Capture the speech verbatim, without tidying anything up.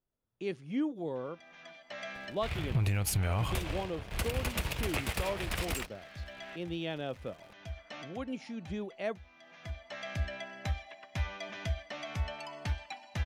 if you were lucky enough to be one of thirty-two starting quarterbacks in the N F L, wouldn't you do every